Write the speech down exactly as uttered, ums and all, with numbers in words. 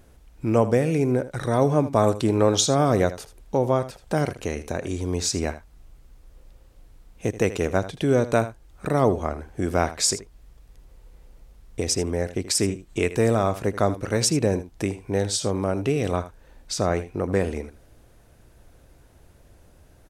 Nobelin rauhanpalkinnon saajat ovat tärkeitä ihmisiä. He tekevät työtä rauhan hyväksi. Esimerkiksi Etelä-Afrikan presidentti Nelson Mandela sai Nobelin.